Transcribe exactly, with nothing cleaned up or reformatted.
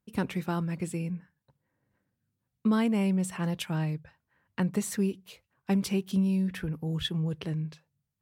Countryfile magazine. My name is Hannah Tribe, and this week I'm taking you to an autumn woodland.